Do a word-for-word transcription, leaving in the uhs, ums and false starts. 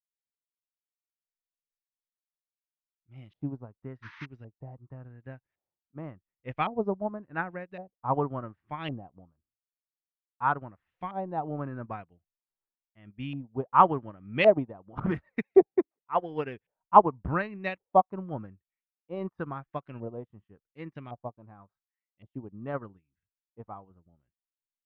Man, she was like this and she was like that and da da da da. Man, if I was a woman and I read that, I would want to find that woman. I'd want to find that woman in the Bible and be with. I would want to marry that woman. I would would I would bring that fucking woman into my fucking relationship, into my fucking house, and she would never leave if I was a woman.